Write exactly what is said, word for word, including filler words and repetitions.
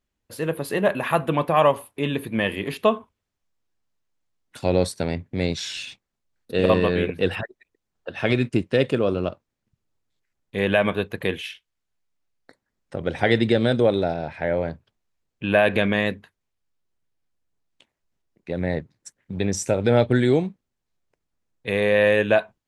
اسئله في اسئله لحد ما تعرف ايه اللي في دماغي. قشطه. خلاص تمام ماشي. يلا أه بينا. الحاجة الحاجة دي بتتاكل ولا لا؟ إيه لا ما بتتاكلش. طب الحاجة دي جماد ولا حيوان؟ لا جماد. جماد. بنستخدمها كل يوم؟ إيه لا.